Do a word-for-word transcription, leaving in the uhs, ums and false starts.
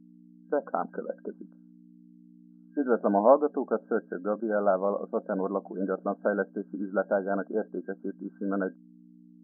Reklám következik. Üdvözlöm a hallgatókat, Szörcsök Gabriellával, az Attenor lakó ingatlan fejlesztési üzletágának értékesítési menedzser